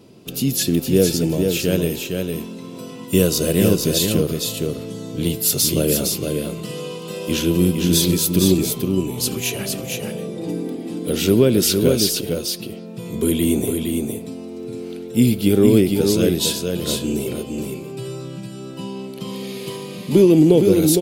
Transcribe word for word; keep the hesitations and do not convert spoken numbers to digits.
Птицы в ветвях замолчали, и озарял костер лица славян, и живые гусли струны звучали. Оживали сказки, былины, их герои казались родными. Было много рассказов.